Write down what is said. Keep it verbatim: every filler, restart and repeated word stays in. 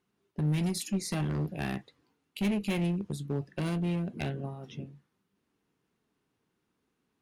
The ministry settled at Kerikeri was both earlier and larger.